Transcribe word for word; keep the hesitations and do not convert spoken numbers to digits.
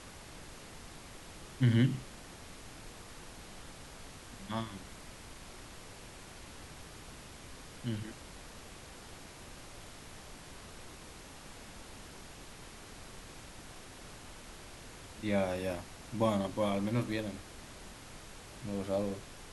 Ujú. Ah, ujú. Ya, ya. Bueno, pues al menos vienen. No es algo.